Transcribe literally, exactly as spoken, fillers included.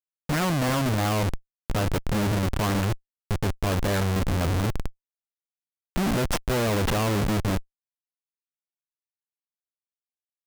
Now, now, now, by the Canadian farmers, is barbarian government. Don't let's spoil the jolly evening.